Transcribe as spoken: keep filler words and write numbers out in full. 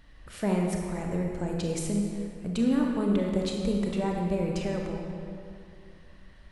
Franz, quietly replied Jason. I do not wonder that you think the dragon very terrible.